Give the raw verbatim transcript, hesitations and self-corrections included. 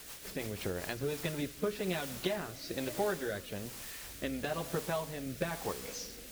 extinguisher. And so he's going to be pushing out gas in the forward direction, and that'll propel him backwards.